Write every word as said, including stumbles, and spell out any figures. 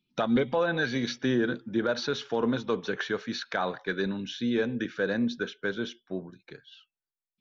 També poden existir diverses formes d'objecció fiscal que denuncien diferents despeses públiques.